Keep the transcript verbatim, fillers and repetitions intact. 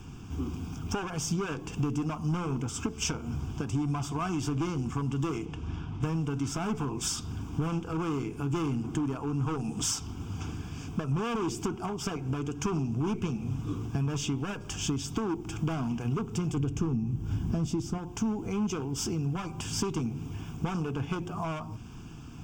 For as yet they did not know the scripture, that he must rise again from the dead. Then the disciples went away again to their own homes. But Mary stood outside by the tomb weeping, and as she wept, she stooped down and looked into the tomb, and she saw two angels in white sitting, one at the head of